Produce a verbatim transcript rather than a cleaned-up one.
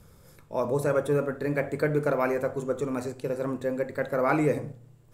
और बहुत सारे बच्चों ने अपने ट्रेन का टिकट भी करवा लिया था। कुछ बच्चों ने मैसेज किया था सर हम ट्रेन का टिकट करवा लिए हैं,